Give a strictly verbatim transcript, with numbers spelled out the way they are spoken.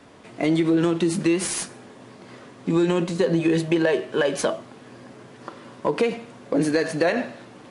and you will notice this. You will notice that the U S B light lights up. Okay, once that's done,